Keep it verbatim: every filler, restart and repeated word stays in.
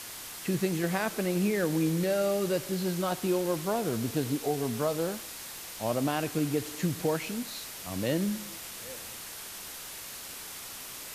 Two things are happening here. We know that this is not the older brother, because the older brother automatically gets two portions. Amen.